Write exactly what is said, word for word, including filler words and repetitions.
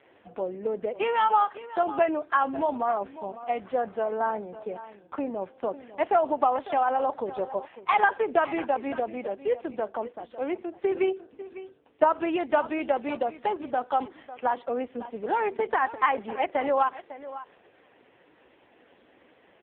bọ̀ lóde. ìràwọ̀ tó ń gbénu amóhùnmáwòrán fún ẹjọ́ dọ́là Àyìnkẹ́ Queen of Talk. ẹ fẹ́ wo gbogbo àwọn ṣẹ́ wa lọ́lọ́kọ̀ òjọ̀kan. ẹ lọ sí w w w dot youtube dot com slash orisun t v w w w dot facebook dot com slash orisun t v lórí Twitter àti I G ẹ tẹ̀lé wa.